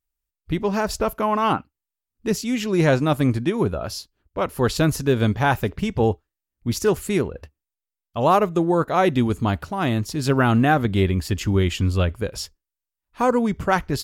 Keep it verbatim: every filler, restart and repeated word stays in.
People have stuff going on. This usually has nothing to do with us, but for sensitive, empathic people, we still feel it. A lot of the work I do with my clients is around navigating situations like this. How do we practice